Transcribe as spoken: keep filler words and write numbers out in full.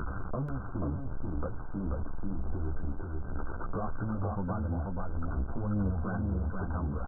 but see, but see, rocking the bottom, bottom, bottom, and pouring the brand new Penumbra.